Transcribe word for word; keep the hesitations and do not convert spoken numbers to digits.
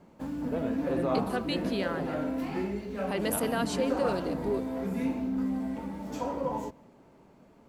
Değil mi? E tabii ki yani. Hayır, mesela şey de öyle. Bu